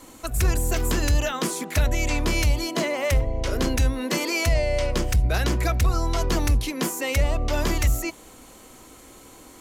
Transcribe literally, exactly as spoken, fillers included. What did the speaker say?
Satır satır al şu kaderimi eline. Döndüm deliye, ben kapılmadım kimseye böylesi.